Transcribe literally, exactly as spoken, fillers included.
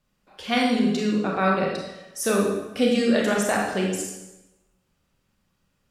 can you do about it? So can you address that, please?